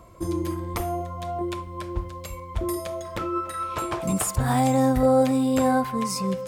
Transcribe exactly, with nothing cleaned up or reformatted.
And in spite of all the offers you